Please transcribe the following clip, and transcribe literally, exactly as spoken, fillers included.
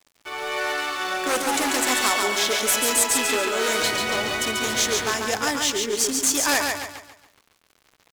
各位听众，大家好，我是 S B S 记者罗任晨彤，今天是八月二十日，星期二。